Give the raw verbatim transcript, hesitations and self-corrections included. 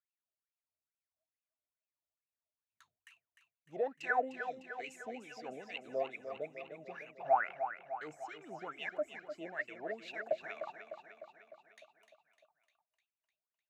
Gidan tarihi bai sani domin Lord Babban Gidan Jihar Kwara, Essex ya kasance yana da wurin shakatawa.